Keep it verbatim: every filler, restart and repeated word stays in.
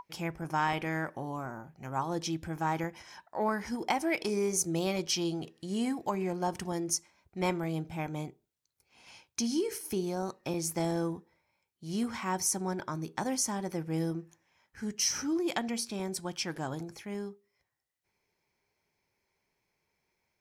care provider or neurology provider, or whoever is managing you or your loved one's memory impairment, do you feel as though you have someone on the other side of the room who truly understands what you're going through?